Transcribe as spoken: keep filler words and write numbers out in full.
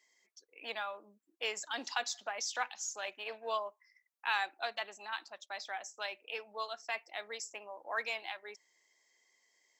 you know, is untouched by stress. Like it will, um, oh, that is not touched by stress. Like it will affect every single organ, every